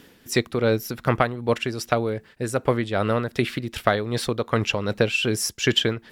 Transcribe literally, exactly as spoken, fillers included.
które w kampanii wyborczej zostały zapowiedziane. One w tej chwili trwają, nie są dokończone też z przyczyn